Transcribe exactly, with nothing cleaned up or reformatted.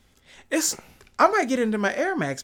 It's I might get into my Air Max